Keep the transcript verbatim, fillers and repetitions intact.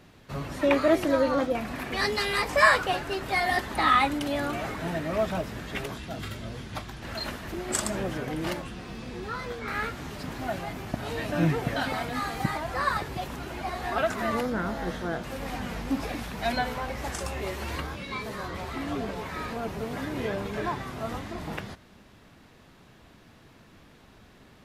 Sì, però se lo vedo la bianca. Io non lo so che ci c'è lo stagno. Eh, non lo so se c'è lo stagno. Non lo so. Nonna. Non apre qua. È un animale fatto piede. Guarda, non